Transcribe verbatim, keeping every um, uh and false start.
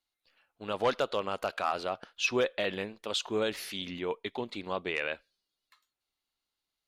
Una volta tornata a casa, Sue Ellen trascura il figlio e continua a bere.